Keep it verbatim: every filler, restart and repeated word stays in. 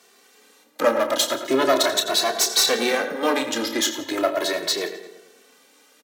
Però amb la perspectiva dels anys passats seria molt injust discutir la presència.